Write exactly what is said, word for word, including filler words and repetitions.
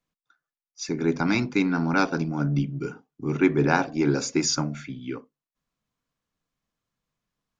Segretamente innamorata di Muad'Dib, vorrebbe dargli ella stessa un figlio.